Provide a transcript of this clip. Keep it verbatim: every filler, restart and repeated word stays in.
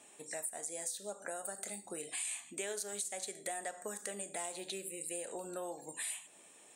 e para fazer a sua prova tranquila. Deus hoje está te dando a oportunidade de viver o novo.